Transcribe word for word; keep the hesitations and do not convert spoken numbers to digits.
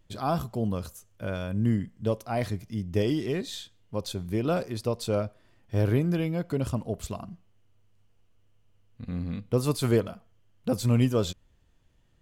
is aangekondigd uh, nu dat eigenlijk het idee is, wat ze willen, is dat ze herinneringen kunnen gaan opslaan. Mm-hmm. Dat is wat ze willen. Dat is nog niet wat ze